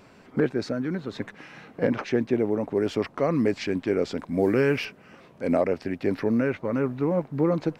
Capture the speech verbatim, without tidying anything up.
Մեր տեսանկյունից, ասենք, այն շենքերը, որոնք որ այսօր կան, մեծ շենքեր, ասենք, մոլեր, այն առևտրի կենտրոններ, բաներ, որոնց հետ